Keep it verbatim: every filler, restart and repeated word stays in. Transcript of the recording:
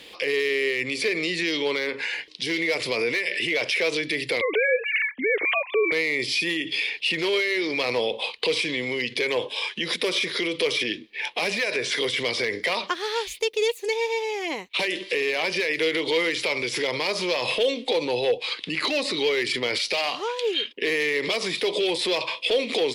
えー、にせんにじゅうごねんじゅうにがつまでね日が近づいてきた年始日の絵馬の年に向いての行く年来る年アジアで過ごしませんか？ああ素敵ですね。はい、えー、アジアいろいろご用意したんですが、まずは香港の方にコースご用意しました。はい、えー、まずいちコースは香港